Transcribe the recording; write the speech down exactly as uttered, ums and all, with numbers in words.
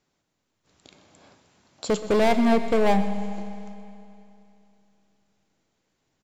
циркулярная пила